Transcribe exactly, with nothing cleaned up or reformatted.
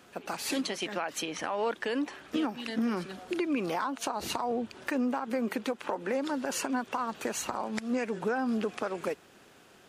În ce situații? Sau oricând? Nu, nu. Dimineața sau când avem câte o problemă de sănătate sau ne rugăm după rugăciune.